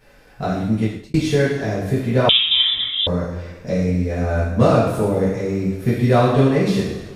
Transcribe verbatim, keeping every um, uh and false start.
Uh, you can get a t-shirt at fifty dollars or a uh, mug for a fifty dollar donation.